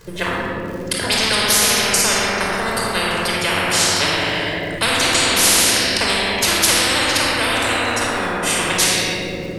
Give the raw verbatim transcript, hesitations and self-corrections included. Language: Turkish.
Hocam, açık olmasının sonra aklıma konular gibi gelmişti. Öğretmenimiz, hani Türkçe'de çok rahat anlatamıyormuş ama